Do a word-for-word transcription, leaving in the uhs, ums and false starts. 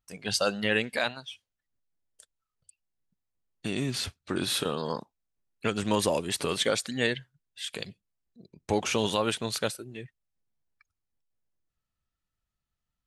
Tem que gastar dinheiro em canas. É isso, por isso é um dos meus hobbies todos gasto dinheiro. Acho que é- poucos são os hobbies que não se gasta dinheiro.